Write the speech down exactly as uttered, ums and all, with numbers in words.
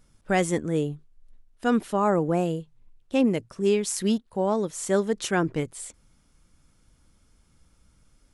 Presently, from far away, came the clear, sweet call of silver trumpets.